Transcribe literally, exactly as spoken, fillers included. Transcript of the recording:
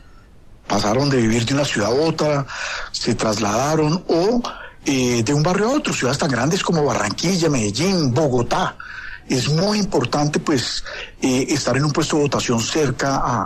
pasaron de vivir de una ciudad a otra, se trasladaron, o eh, de un barrio a otro, ciudades tan grandes como Barranquilla, Medellín, Bogotá. Es muy importante pues eh, estar en un puesto de votación cerca a